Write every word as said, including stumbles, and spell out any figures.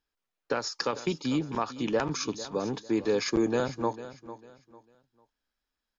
Das Graffiti macht die Lärmschutzwand weder schöner noch